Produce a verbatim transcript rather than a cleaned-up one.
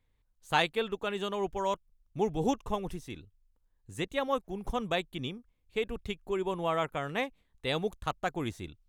Cycle দোকানীজনৰ ওপৰত মোৰ বহুত খং উঠিছিল যেতিয়া মই কোনখন বাইক কিনিম সেইটো ঠিক কৰিব নোৱাৰাৰ কাৰণে তেওঁ মোক ঠাট্টা কৰিছিল।